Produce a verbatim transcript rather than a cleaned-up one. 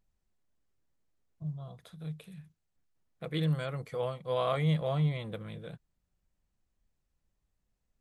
on altıdaki. Ya bilmiyorum ki o, o oyun, oyun yayında mıydı?